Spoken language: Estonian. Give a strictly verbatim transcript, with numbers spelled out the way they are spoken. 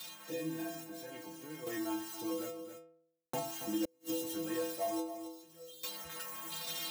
enne selgub töövõime, tuleb lõpp, mille otsused õieti alla.